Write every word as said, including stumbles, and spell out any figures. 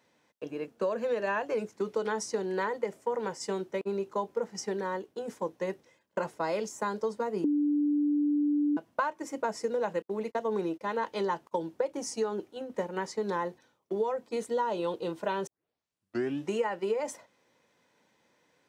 el director general del Instituto Nacional de Formación Técnico Profesional Infotep, Rafael Santos Badilla, la participación de la República Dominicana en la competición internacional World Kids Lion en Francia. Del día diez